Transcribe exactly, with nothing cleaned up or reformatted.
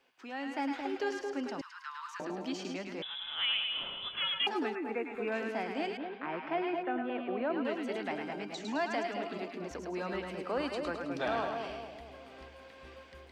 구연산 한두 스푼 정도 넣어서 녹이시면 돼요. 물질의 구연산은 알칼리성의 오염물질을 만나면 중화작용을 일으키면서 오염을 제거해 주거든요. 네.